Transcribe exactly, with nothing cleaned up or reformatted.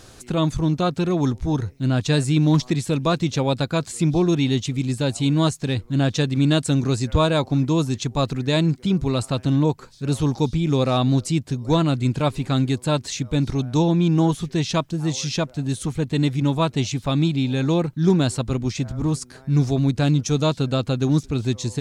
A înfruntat răul pur. În acea zi, monștrii sălbatici au atacat simbolurile civilizației noastre. În acea dimineață îngrozitoare, acum douăzeci și patru de ani, timpul a stat în loc. Râsul copiilor a amuțit, goana din trafic a înghețat și pentru două mii nouă sute șaptezeci și șapte de suflete nevinovate și familiile lor, lumea s-a prăbușit brusc. Nu vom uita niciodată data de unsprezece